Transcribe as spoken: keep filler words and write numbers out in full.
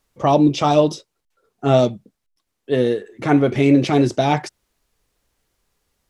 problem child, uh, uh, kind of a pain in China's back.